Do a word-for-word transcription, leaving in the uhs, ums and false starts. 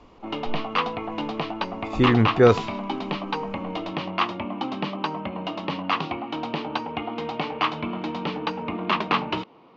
Фильм «Пес».